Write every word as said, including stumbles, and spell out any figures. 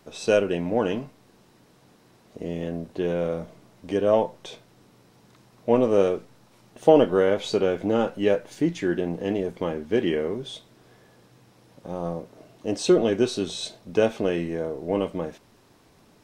a Saturday morning and uh, get out one of the phonographs that I've not yet featured in any of my videos. Uh, and certainly this is definitely uh, one of my